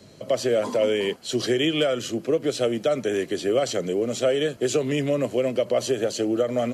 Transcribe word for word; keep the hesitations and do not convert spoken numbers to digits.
Capaz hasta de sugerirle a sus propios habitantes de que se vayan de Buenos Aires, esos mismos no fueron capaces de asegurarnos